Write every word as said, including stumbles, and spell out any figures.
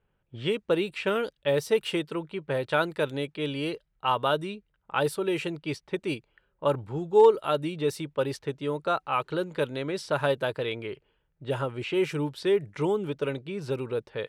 ये परीक्षण ऐसे क्षेत्रों की पहचान करने के लिए आबादी, आइसोलेशन की स्थिति और भूगोल आदि जैसी परिस्थितियों का आकलन करने में सहायता करेंगे, जहाँ विशेष रूप से ड्रोन वितरण की जरूरत है।